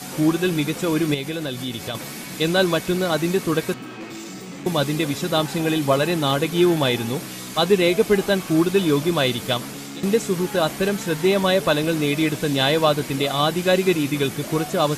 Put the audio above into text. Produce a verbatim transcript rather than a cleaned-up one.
കൂടുതൽ മികച്ച ഒരു മേഖല നൽകിയിരിക്കാം. എന്നാൽ മറ്റൊന്ന് അതിന്റെ തുടക്കവും അതിന്റെ വിശദാംശങ്ങളിൽ വളരെ നാടകീയവുമായിരുന്നു. അത് രേഖപ്പെടുത്താൻ കൂടുതൽ യോഗ്യമായിരിക്കാം. എന്റെ സുഹൃത്ത് അത്തരം ശ്രദ്ധേയമായ ഫലങ്ങൾ നേടിയെടുത്ത ന്യായവാദത്തിന്റെ ആധികാരിക രീതികൾക്ക് കുറച്ച് അവസരം